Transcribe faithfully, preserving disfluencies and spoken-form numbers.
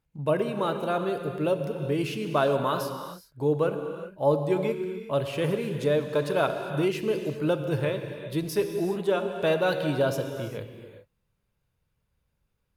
बड़ी मात्रा में उपलब्ध बेशी बायोमास, गोबर, औद्योगिक और शहरी जैव कचरा देश में उपलब्ध है जिनसे ऊर्जा पैदा की जा सकती है।